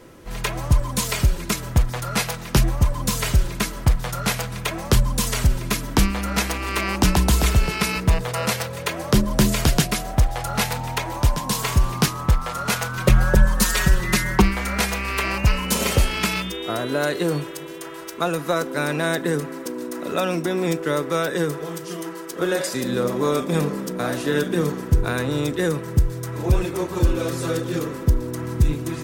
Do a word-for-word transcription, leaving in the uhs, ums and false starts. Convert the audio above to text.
I like you, my love I cannot do. Ọlọ́run gbé mi trouble you. Rolex lọ́wọ́ mi o, àṣẹ bí o, àyíndé o. Owó ní kókó lọ sọ́jú o.